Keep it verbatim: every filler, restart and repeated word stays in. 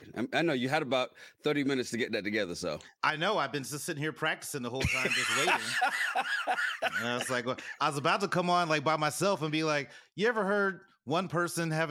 I know you had about thirty minutes to get that together. So I know I've been just sitting here practicing the whole time, just waiting. And I was like, well, I was about to come on like by myself and be like, you ever heard one person have